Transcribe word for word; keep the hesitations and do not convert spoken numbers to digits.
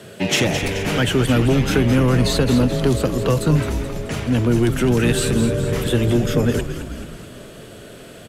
Check. Make sure there's no water in there or any sediment built up the bottom. And then we withdraw this and if there's any water on it.